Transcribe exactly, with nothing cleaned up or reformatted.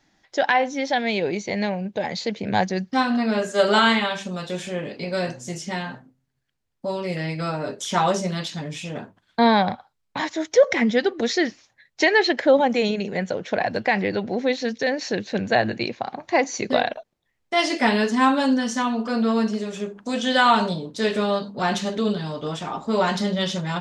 就 I G 上面有一些那种短视频嘛，就像那个 The Line 啊什么，就是一个几千公里的一个条形的城市。嗯啊，就就感觉都不是，真的是科幻电影里面走出来的，感觉都不会是真实存在的地方，太奇怪对，了。但是感觉他们的项目更多问题就是不知道你最终完成度能有多少，会完成成什么样